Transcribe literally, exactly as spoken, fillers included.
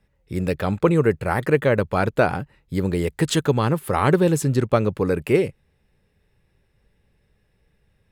இந்த கம்பெனியோட ட்ராக் ரெக்கார்ட பார்த்தா இவங்க எக்கச்சக்கமான ஃப்ராடு வேல செஞ்சிருப்பாங்க போல இருக்கே!